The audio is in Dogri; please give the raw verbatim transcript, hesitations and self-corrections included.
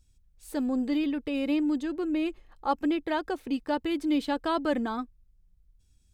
समुंदरी लुटेरें मूजब में अपने ट्रक अफ्रीका भेजने शा घाबरना आं।